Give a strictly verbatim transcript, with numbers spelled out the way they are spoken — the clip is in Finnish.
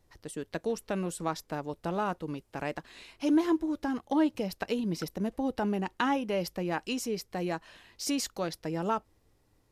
lähtöisyyttä, kustannusvastaavuutta, laatumittareita. Hei, mehän puhutaan oikeasta ihmisistä. Me puhutaan meidän äideistä ja isistä ja siskoista ja lapsista.